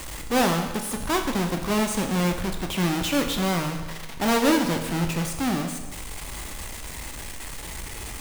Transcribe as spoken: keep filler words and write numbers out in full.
Well, it's the property of the Glen Saint Mary Presbyterian Church now, and I rented it from the trustees.